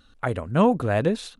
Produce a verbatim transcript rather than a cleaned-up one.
I don't know, Gladys.